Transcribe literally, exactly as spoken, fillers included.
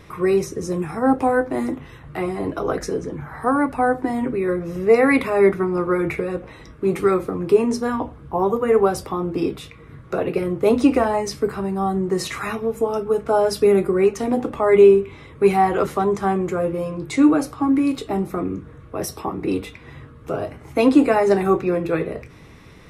Grace is in her apartment and Alexa is in her apartment. We are very tired from the road trip. We drove from Gainesville all the way to West Palm Beach. But again, thank you guys for coming on this travel vlog with us. We had a great time at the party. We had a fun time driving to West Palm Beach and from West Palm Beach. But thank you guys, and I hope you enjoyed it.